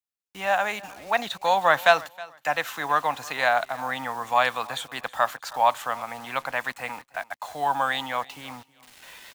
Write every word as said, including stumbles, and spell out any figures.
Yeah, I mean, when he took over, I felt that if we were going to see a, a Mourinho revival, this would be the perfect squad for him. I mean, you look at everything, a, a core Mourinho team,